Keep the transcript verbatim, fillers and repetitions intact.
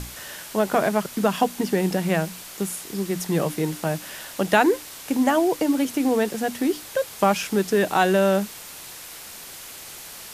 Und man kommt einfach überhaupt nicht mehr hinterher. Das, so geht es mir auf jeden Fall. Und dann, genau im richtigen Moment, ist natürlich das Waschmittel alle.